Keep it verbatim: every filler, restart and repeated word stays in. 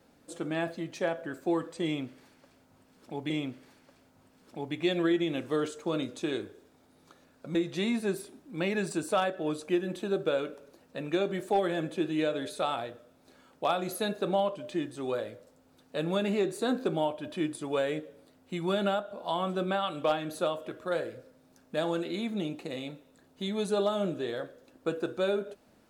To Matthew chapter fourteen, we'll, be, we'll begin reading at verse twenty-two. Jesus made his disciples get into the boat and go before him to the other side, while he sent the multitudes away. And when he had sent the multitudes away, he went up on the mountain by himself to pray. Now when evening came, he was alone there, but the boat